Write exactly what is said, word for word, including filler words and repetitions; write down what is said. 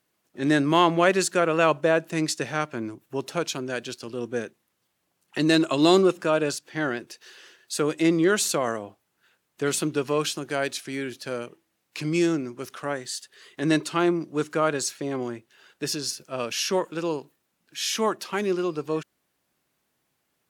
And then, Mom, why does God allow bad things to happen? We'll touch on that just a little bit. And then alone with God as parent. So in your sorrow, there's some devotional guides for you to commune with Christ. And then time with God as family. This is a short little, short, tiny little devotion.